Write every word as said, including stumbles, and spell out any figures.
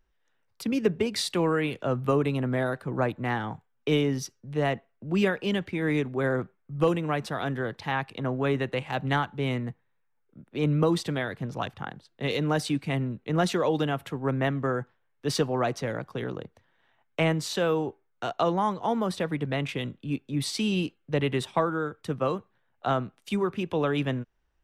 To me, the big story of voting in America right now is that we are in a period where voting rights are under attack in a way that they have not been in most Americans' lifetimes, unless you can, unless you're old enough to remember the civil rights era clearly. And so uh, along almost every dimension, you, you see that it is harder to vote. Um, fewer people are even